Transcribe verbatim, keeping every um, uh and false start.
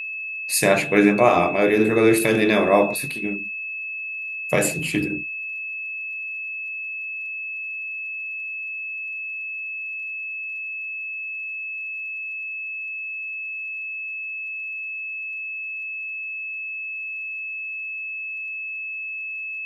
Você acha, por exemplo, ah, a maioria dos jogadores está ali na Europa, isso aqui não faz sentido.